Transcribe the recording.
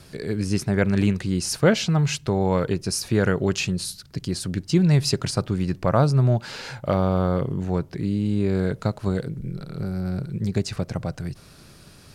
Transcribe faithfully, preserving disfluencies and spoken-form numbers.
Здесь, наверное, линк есть с фэшном, что эти сферы очень такие субъективные, все красоту видят по-разному. Вот. И как вы негатив отрабатываете?